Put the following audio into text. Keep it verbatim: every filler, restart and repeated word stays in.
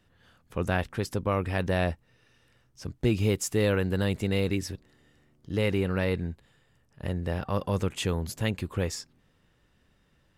for that. Crystal Berg had uh, some big hits there in the nineteen eighties with Lady in Red and, and uh, other tunes. Thank you, Chris.